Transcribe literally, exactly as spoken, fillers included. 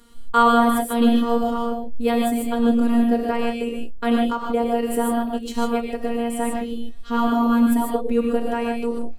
आवाज आणि हावभाव यांचे अनुकरण करता येते आणि आपल्या गरजा इच्छा व्यक्त करण्यासाठी हावभावांचा उपयोग करता येतो।